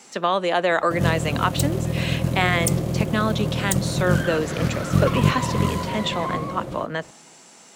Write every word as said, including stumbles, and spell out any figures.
of all the other organizing options, and technology can serve those interests, but it has to be intentional and thoughtful, and that's